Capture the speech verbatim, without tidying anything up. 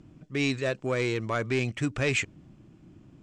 be that way and by being too patient.